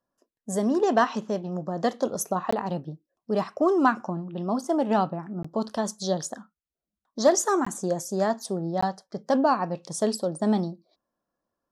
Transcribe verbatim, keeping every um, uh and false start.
زميلة باحثة بمبادرة الإصلاح العربي، ورح كون معكم بالموسم الرابع من بودكاست جلسة. جلسة مع سياسيات سوريات بتتبع عبر تسلسل زمني